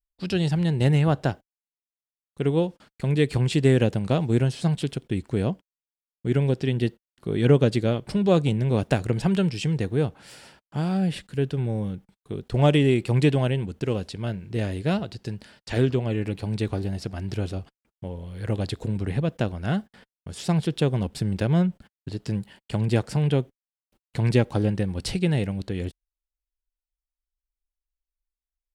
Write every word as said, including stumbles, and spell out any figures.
꾸준히 삼 년 내내 해왔다. 그리고 경제 경시대회라든가 뭐 이런 수상 실적도 있고요. 뭐 이런 것들이 이제 그 여러 가지가 풍부하게 있는 것 같다. 그럼 삼 점 주시면 되고요. 아, 그래도 뭐 그 동아리 경제 동아리는 못 들어갔지만 내 아이가 어쨌든 자율 동아리를 경제 관련해서 만들어서 뭐 여러 가지 공부를 해봤다거나 뭐 수상 실적은 없습니다만 어쨌든 경제학 성적 경제학 관련된 뭐 책이나 이런 것도 열